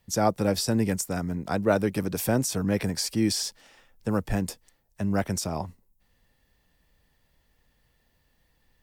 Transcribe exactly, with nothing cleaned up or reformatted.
It's out that I've sinned against them, and I'd rather give a defense or make an excuse than repent and reconcile.